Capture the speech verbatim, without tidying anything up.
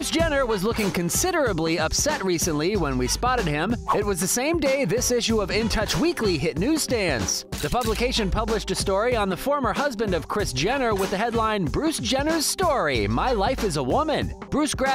Jenner was looking considerably upset recently when we spotted him. It was the same day this issue of In Touch Weekly hit newsstands. The publication published a story on the former husband of Kris Jenner with the headline, "Bruce Jenner's Story, My Life as a Woman." Bruce grabbed